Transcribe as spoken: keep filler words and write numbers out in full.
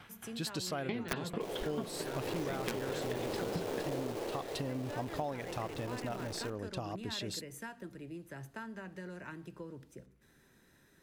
just decided to just pull a few out here, so maybe ten, top ten. I'm calling it top ten. It's not necessarily top. It's just